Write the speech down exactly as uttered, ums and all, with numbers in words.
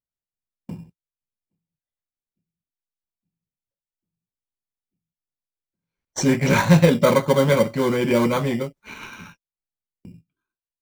Sí, claro, el perro come mejor que uno, diría un amigo.